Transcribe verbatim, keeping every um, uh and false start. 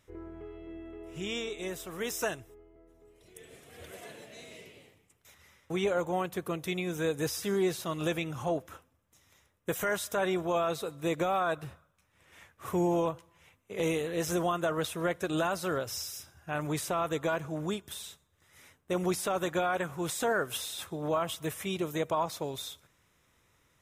He is risen. We are going to continue the, the series on living hope. The first study was the God who is the one that resurrected Lazarus. And we saw the God who weeps. Then we saw the God who serves, who washed the feet of the apostles.